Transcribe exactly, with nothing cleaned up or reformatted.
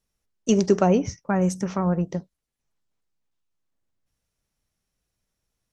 ¿Y de tu país? ¿Cuál es tu favorito?